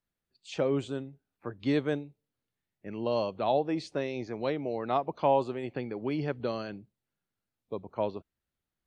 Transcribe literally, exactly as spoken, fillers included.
chosen, forgiven, and loved. All these things and way more, not because of anything that we have done, but because of